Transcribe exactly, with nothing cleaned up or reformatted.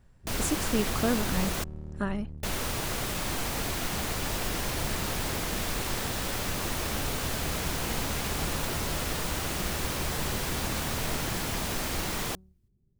Six-leaf clover. Hi.